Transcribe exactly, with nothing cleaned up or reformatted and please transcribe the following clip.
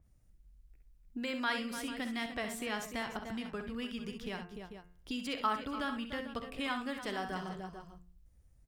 में मायूसी कन्नै पैसे आस्तै अपने बटुए गी दिक्खेआ की जे आटो दा मीटर पक्खे आंह्गर चला दा हा।